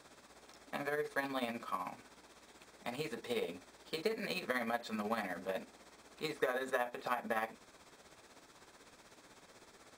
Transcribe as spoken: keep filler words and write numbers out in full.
and very friendly and calm. And he's a pig. He didn't eat very much in the winter, but he's got his appetite back.